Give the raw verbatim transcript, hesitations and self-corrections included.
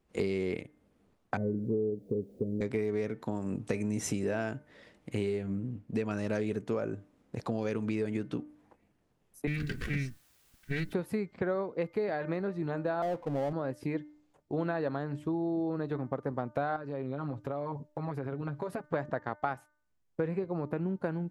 eh, algo que tenga que ver con tecnicidad eh, de manera virtual. Es como ver un video en YouTube. Sí, sí. De hecho, sí, creo, es que al menos si no han dado, como vamos a decir, una llamada en Zoom, ellos comparten pantalla y me han mostrado cómo se hace algunas cosas, pues hasta capaz. Pero es que como tal, nunca, nunca